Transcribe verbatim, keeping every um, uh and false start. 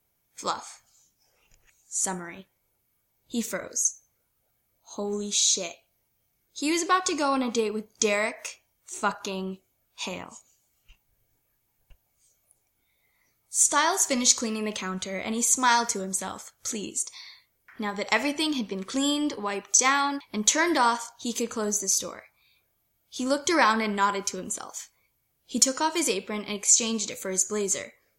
Fluff. Summary. He froze. Holy shit. He was about to go on a date with Derek fucking Hale. Styles finished cleaning the counter, and he smiled to himself, pleased. Now that everything had been cleaned, wiped down, and turned off, he could close the store. He looked around and nodded to himself. He took off his apron and exchanged it for his blazer.